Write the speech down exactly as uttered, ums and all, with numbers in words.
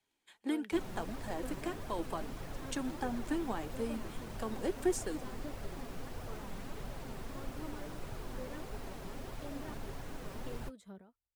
Liên kết tổng thể với các bộ phận, trung tâm với ngoại vi, công ích với sự ঝড়